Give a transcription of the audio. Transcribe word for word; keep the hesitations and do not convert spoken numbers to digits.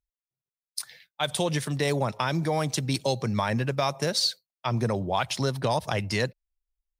I've told you from day one, I'm going to be open-minded about this. I'm going to watch Live Golf. I did.